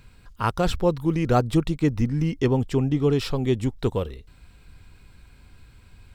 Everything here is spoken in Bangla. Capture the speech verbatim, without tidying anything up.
আকাশপথগুলি রাজ্যটিকে দিল্লি এবং চণ্ডীগড়ের সঙ্গে যুক্ত করে।